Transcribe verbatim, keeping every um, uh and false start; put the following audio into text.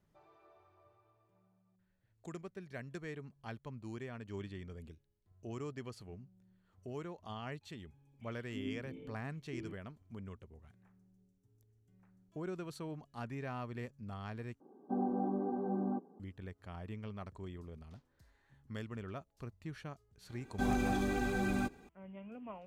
കുടുംബത്തിൽ രണ്ടുപേരും അല്പം ദൂരെയാണ് ജോലി ചെയ്യുന്നതെങ്കിൽ ഓരോ ദിവസവും ഓരോ ആഴ്ചയും വളരെയേറെ പ്ലാൻ ചെയ്തു വേണം മുന്നോട്ട് പോകാൻ. ഓരോ ദിവസവും അതിരാവിലെ നാലര വീട്ടിലെ കാര്യങ്ങൾ നടക്കുകയുള്ളൂ എന്നാണ് മെൽബണിലുള്ള പ്രത്യുഷ ശ്രീകുമാർ. ഞങ്ങൾ